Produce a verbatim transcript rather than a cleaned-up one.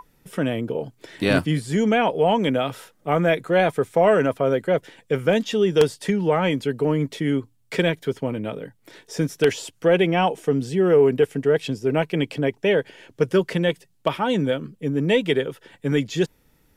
different angle. Yeah. And if you zoom out long enough on that graph or far enough on that graph, eventually those two lines are going to connect with one another. Since they're spreading out from zero in different directions, they're not going to connect there, but they'll connect behind them in the negative, and they just